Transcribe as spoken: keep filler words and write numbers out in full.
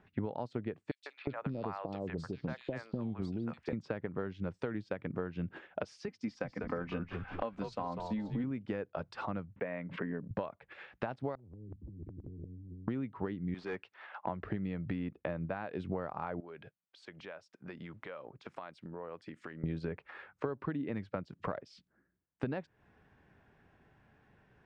You will also get fifteen other files of different sections, a fifteen second version, a thirty second version, a sixty second version of the song, so you really get a ton of bang for your buck. That's where really great music on Premium Beat, and that is where I would suggest that you go to find some royalty-free music for a pretty inexpensive price. The next